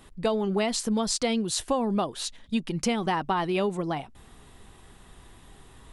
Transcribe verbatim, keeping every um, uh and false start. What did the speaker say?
Going west, the Mustang was foremost. You can tell that by the overlap.